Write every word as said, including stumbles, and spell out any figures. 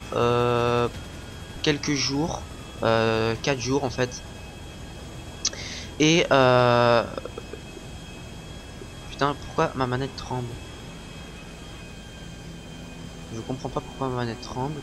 euh, quelques jours, euh, quatre jours en fait. Et euh... putain, pourquoi ma manette tremble? Je comprends pas pourquoi ma manette tremble.